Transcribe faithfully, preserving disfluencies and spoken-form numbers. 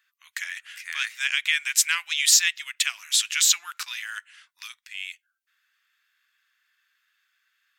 Okay? okay. But, th- again, that's not what you said you would tell her. So just so we're clear, Luke P.